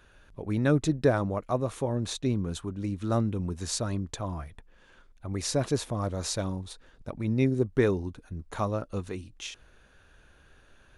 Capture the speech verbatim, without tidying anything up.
But we noted down what other foreign steamers would leave London with the same tide, and we satisfied ourselves that we knew the build and colour of each.